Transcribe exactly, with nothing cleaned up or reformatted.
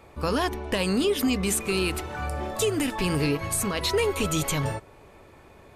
Шоколад та ніжний бісквіт. Кіндер Пінгві. Смачненьке дітям.